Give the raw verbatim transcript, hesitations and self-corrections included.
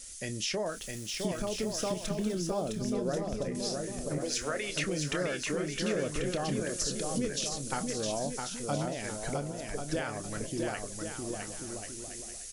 In short, in short, he felt himself to be in love in the right place, and was ready to endure a great deal of predominance, which, after all, a man could have down when he liked.